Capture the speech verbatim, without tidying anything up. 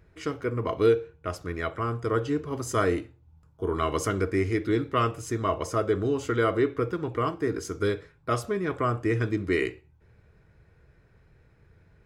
ක්ෂ කරන බව ටස්මේනියා ප්‍රාන්ත රජය පවසයි. කොරෝනා වසංගතයේ හේතුවෙන් ප්‍රාන්ත සීමා වසා දැමූ ඕස්ට්‍රේලියාවේ ප්‍රථම ප්‍රාන්තය ලෙසද ටස්මේනියා ප්‍රාන්තය හැඳින්වේ.